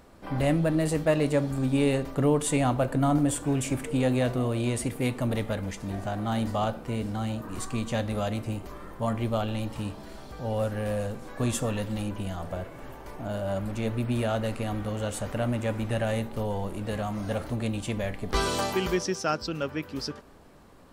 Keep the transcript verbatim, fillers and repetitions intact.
Dam बनने से पहले जब ये करोड़ से यहाँ पर कनान में स्कूल शिफ्ट किया गया तो ये सिर्फ एक कमरे पर मुश्तमिल था, ना ही बात थे, ना ही इसकी चार दीवारी थी, बाउंड्री वाल नहीं थी और कोई सहूलत नहीं थी यहाँ पर। आ, मुझे अभी भी याद है कि हम दो हज़ार सत्रह में जब इधर आए तो इधर हम दरख्तों के नीचे बैठ के स्पिलवे से सात सौ नब्बे क्यूसेक